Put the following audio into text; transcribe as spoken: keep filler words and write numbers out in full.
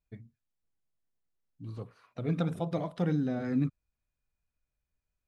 بالظبط. طب انت بتفضل اكتر ال- ان انت